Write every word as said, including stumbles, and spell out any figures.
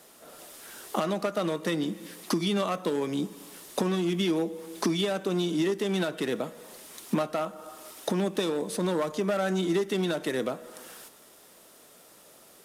あの方の手に釘の跡を見、この指を釘跡に入れてみなければ、またこの手をその脇腹に入れてみなければ、